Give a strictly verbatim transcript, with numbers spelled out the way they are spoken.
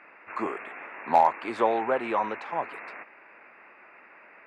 Good. Mark is already on the target.